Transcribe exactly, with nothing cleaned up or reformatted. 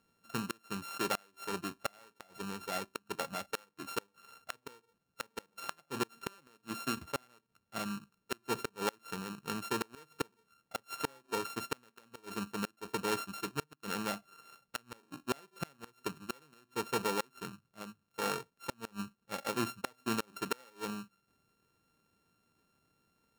conditions that I was going to be prioritizing as I think about my therapy. So at the, at the top of this pyramid, you see chronic um, atrial fibrillation. And, and so the risk of, of stroke or systemic embolism from atrial fibrillation is significant. And the, and the lifetime risk of getting atrial fibrillation um, for someone, uh, at least best we know today, and